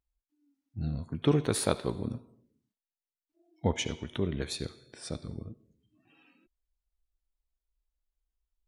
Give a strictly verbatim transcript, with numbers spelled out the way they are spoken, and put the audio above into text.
Но культура – это саттва гуна. Общая культура для всех – это саттва гуна.